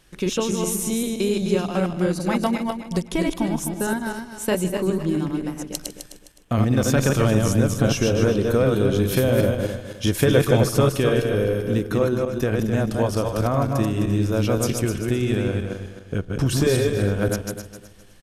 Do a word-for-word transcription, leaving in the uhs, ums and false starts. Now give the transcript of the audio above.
quelque chose ici et il y a un besoin. Donc, de quel constat ça découle bien dans le basket? En dix-neuf cent quatre-vingt-dix-neuf, quand je suis arrivé à l'école, j'ai fait, euh, j'ai fait le constat que euh, l'école terminait à trois heures trente et les agents de sécurité euh, euh, poussaient euh,